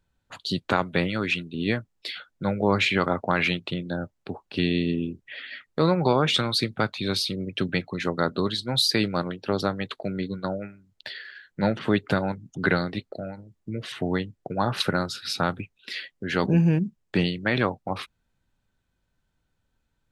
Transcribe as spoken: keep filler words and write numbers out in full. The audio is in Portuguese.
que tá bem hoje em dia. Não gosto de jogar com a Argentina porque eu não gosto, eu não simpatizo assim muito bem com os jogadores. Não sei, mano, o entrosamento comigo não não foi tão grande como foi com a França, sabe? Eu jogo Uhum. bem melhor com a